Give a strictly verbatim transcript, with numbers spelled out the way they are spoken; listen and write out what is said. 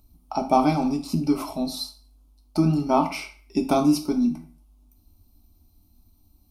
Apparaît en équipe de France. Tony Marsh est indisponible.